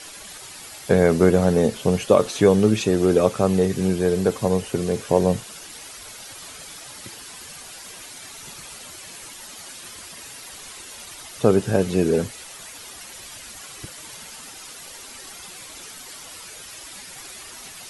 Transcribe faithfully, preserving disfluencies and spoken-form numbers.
Ee, böyle hani sonuçta aksiyonlu bir şey, böyle akan nehrin üzerinde kano sürmek falan. Tabii tercih ederim.